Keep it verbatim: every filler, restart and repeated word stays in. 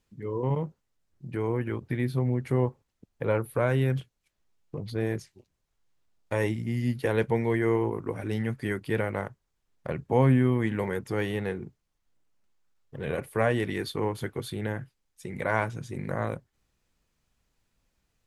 Yo, yo, yo utilizo mucho el air fryer, entonces ahí ya le pongo yo los aliños que yo quiera a la- al pollo y lo meto ahí en el, en el air fryer y eso se cocina sin grasa, sin nada.